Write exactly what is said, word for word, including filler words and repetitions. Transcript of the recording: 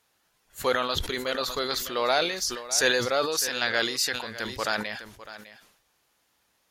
Fueron los primeros Juegos Florales celebrados en la Galicia contemporánea.